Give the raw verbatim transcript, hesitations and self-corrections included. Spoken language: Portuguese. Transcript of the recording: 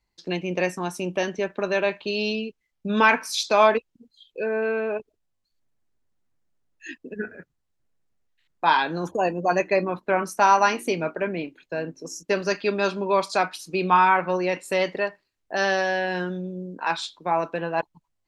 que nem te interessam assim tanto e a perder aqui marcos históricos. Uh, pá, não sei, mas olha, Game of Thrones está lá em cima para mim, portanto, se temos aqui o mesmo gosto, já percebi Marvel e etcétera, um, acho que vale a pena dar.